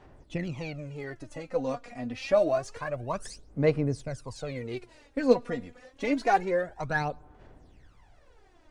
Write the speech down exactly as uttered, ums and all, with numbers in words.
Jenny Hayden here to take a look and to show us kind of what's making this festival so unique. Here's a little preview. James got here about